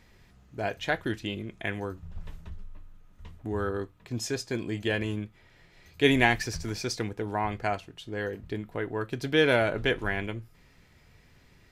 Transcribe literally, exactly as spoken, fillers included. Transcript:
that check routine, and we're we're consistently getting getting access to the system with the wrong password. So there, it didn't quite work. It's a bit uh, a bit random.